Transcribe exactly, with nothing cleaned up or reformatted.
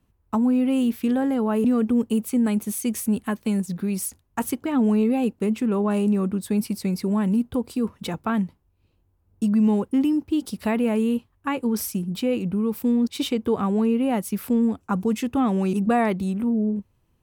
Àwọn eré ìfilọ́lẹ̀ wáyé ní ọdún eighteen ninety-six ní Athens, Greece, àti pé àwọn eré àìpẹ́ jùlọ wáyé ní ọdún twenty twenty-one ní Tokyo, Japan. Ìgbìmọ̀ Òlímpìkì Káríayé I O C jẹ́ ìdúró fún ṣíṣètò àwọn eré àti fún àbójútó àwọn ìgbáradì ìlú.